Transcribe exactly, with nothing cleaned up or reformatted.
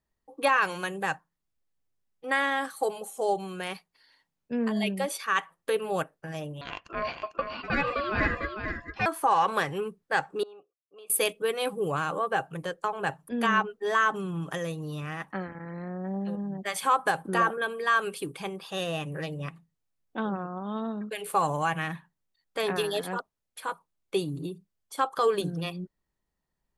ทุกอย่างมันแบบหน้าคมคมไหมอือะไรก็มชัดไปหมดอะไรเงี้ยก็ฝอเหมือนแบบมีมีเซตไว้ในหัวว่าแบบมันจะต้องแบบอืมกล้ามล่ำอะไรเงี้ยอ่าเออแต่ชอบแบบกล้ามแล้วล่ำๆผิวแทนๆอะไรเงี้ยอ๋ออืมเป็นฝออะนะแต่จอ่ริงๆแล้วชอบาชอบตีชอบเกาหลีอืไงม